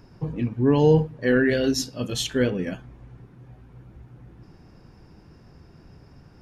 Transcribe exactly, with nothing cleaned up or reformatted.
In rural areas of Australia.